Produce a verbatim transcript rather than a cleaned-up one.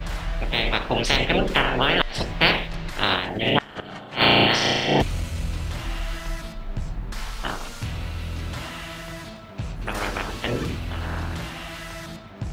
Ok, và cùng xem cái mức tăng với lãi suất khác à, như là